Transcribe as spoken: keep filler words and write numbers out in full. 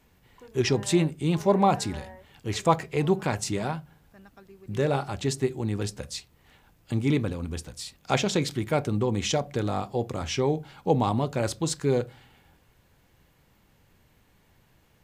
își obțin informațiile, își fac educația de la aceste universități, în ghilimele universități. Așa s-a explicat în două mii șapte la Oprah Show o mamă care a spus că